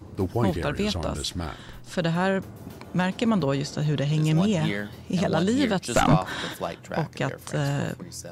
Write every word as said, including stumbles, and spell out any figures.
motarbetas. För det här märker man då just hur det hänger med i hela livet sen. Och att eh,